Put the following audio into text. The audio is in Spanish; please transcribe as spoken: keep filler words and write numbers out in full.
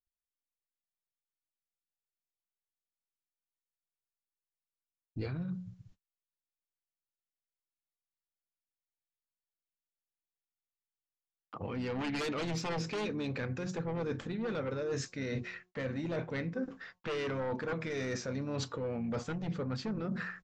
¿Ya? Oye, muy bien. Oye, ¿sabes qué? Me encantó este juego de trivia. La verdad es que perdí la cuenta, pero creo que salimos con bastante información, ¿no?